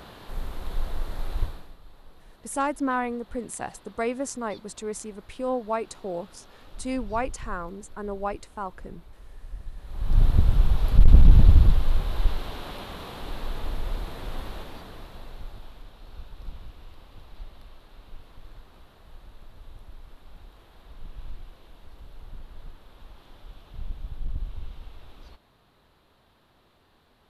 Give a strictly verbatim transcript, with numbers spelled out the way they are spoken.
Besides marrying the princess, the bravest knight was to receive a pure white horse, two white hounds, and a white falcon.